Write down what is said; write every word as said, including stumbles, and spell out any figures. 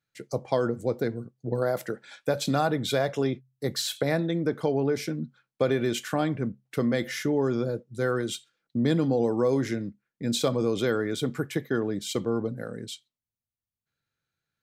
a part of what they were, were after. That's not exactly expanding the coalition, but it is trying to, to make sure that there is minimal erosion in some of those areas, and particularly suburban areas.